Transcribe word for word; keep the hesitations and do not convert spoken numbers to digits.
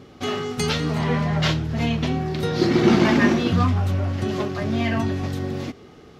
Freddy, mi gran amigo, mi compañero.